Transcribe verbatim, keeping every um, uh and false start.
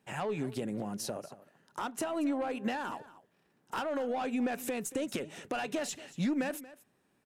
hell you're getting Juan Soto. I'm telling you right now. I don't know why you Met fans think it, but I guess you Met